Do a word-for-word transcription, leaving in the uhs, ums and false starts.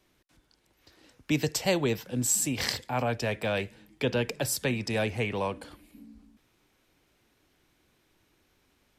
Bydd y tywydd yn sych ar adegau gydag ysbeidiau heulog.